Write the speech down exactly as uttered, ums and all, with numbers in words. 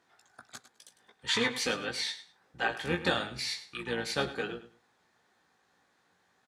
A shape service that returns either a circle